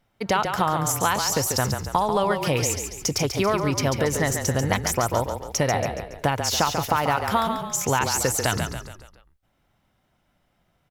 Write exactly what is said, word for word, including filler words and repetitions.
dot com slash system, all lowercase, to take your retail business to the next level today. That's shopify dot com slash system.